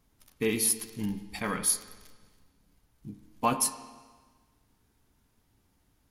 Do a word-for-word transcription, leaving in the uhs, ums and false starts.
based in Paris, but